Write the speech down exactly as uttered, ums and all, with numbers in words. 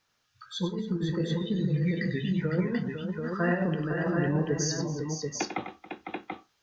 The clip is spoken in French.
Son épouse était la fille du duc de Bigorre, frère de Madame de Montgacien.